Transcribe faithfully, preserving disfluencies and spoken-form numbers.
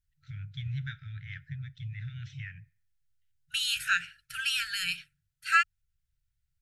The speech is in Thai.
ของกินที่แบบเราแอบขึ้นมากินในห้องเรียนมีค่ะทุเรียนเลยถ้า